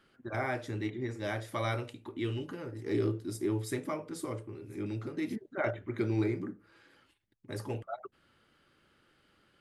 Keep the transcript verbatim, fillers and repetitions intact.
Resgate, andei de resgate, falaram que eu nunca, eu, eu sempre falo pro pessoal, tipo, eu nunca andei de resgate, porque eu não lembro, mas compraram.